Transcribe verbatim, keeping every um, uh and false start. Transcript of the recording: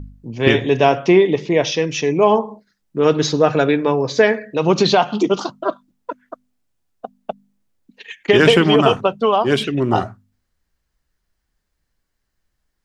ולדעתי, לפי השם שלו, מאוד מסובך להבין מה הוא עושה, למרות ששאלתי אותך. יש אמונה, יש אמונה.